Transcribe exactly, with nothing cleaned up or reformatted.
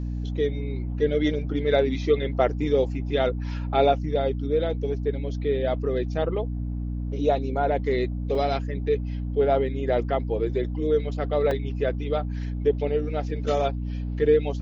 Que, que no viene un Primera División en partido oficial a la ciudad de Tudela, entonces tenemos que aprovecharlo y animar a que toda la gente pueda venir al campo. Desde el club hemos sacado la iniciativa de poner unas entradas, creemos,